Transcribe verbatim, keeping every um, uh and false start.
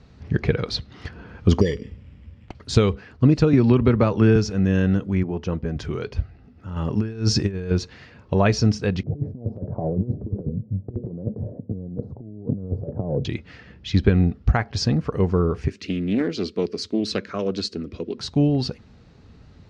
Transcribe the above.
your kiddos. It was great. So let me tell you a little bit about Liz, and then we will jump into it. Uh, Liz is a licensed educational psychologist with a diplomate in school neuropsychology. She's been practicing for over fifteen years as both a school psychologist in the public schools